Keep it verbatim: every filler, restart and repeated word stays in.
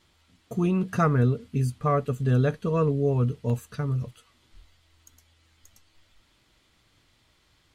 Queen Camel is part of the electoral ward of Camelot.